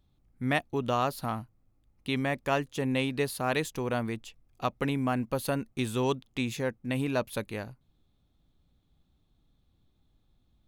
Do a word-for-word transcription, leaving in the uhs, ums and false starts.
ਮੈਂ ਉਦਾਸ ਹਾਂ ਕਿ ਮੈਂ ਕੱਲ੍ਹ ਚੇਨਈ ਦੇ ਸਾਰੇ ਸਟੋਰਾਂ ਵਿੱਚ ਆਪਣੀ ਮਨਪਸੰਦ ਇਜ਼ੋਦ ਟੀ ਸ਼ਰਟ ਨਹੀਂ ਲੱਭ ਸਕਿਆ